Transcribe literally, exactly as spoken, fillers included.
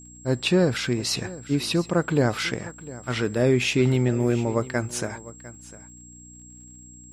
Отчаявшиеся и все проклявшие, ожидающие неминуемого конца.